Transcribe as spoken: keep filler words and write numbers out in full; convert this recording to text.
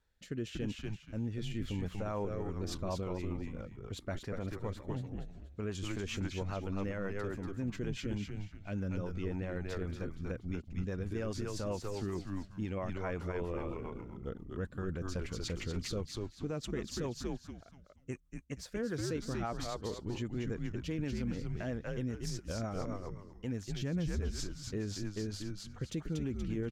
tradition and the history from without, or the scholarly uh, perspective, and of course religious traditions will have a narrative from within tradition, and then there'll be a narrative that that, we, that avails itself through, you know, archival uh, record, et cetera, et cetera. And so, so that's great. So it, it, it's fair to say, perhaps, or would you agree that Jainism, in, in its uh, in its genesis, is is particularly geared